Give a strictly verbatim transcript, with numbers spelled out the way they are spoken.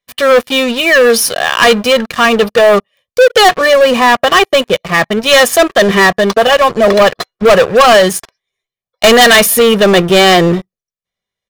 after a few years, I did kind of go, did that really happen? I think it happened. Yeah, something happened, but I don't know what, what it was. And then I see them again,